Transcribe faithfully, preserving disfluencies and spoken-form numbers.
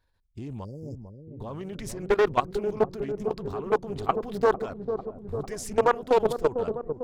এ মা, কমিউনিটি সেন্টারের বাথরুমগুলো তো রীতিমতো ভালো রকম ঝাড়পোছ দরকার। ভূতের সিনেমার মতো অবস্থা ওটা।